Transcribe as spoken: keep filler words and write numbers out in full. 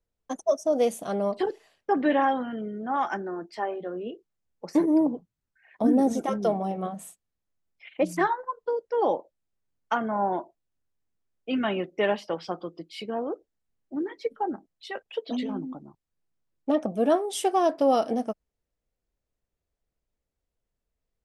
あ、そうそうです。あのちょっとブラウンの、あの、茶色いおうん砂糖？ううん、ん同じだとうんうん。思います。うえ、サーん。モン糖と、あの、今言ってらしたお砂糖って違う？同じかな？ちょちょっと違うのえーかな？なんかブラウンシュガーとは、なんか